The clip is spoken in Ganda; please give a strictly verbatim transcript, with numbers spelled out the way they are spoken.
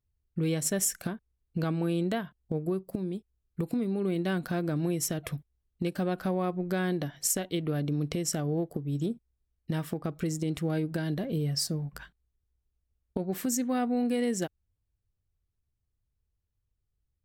lwe yasasika nga mwenda ogw'ekkumi lukumi mu lwenda nkaaga mu esatu ne Kabaka wa Buganda Sir Edward Muteesa owookubiri n'afuuka pulezidenti wa Uganda eyasooka. Obufuzi bwa Bungereza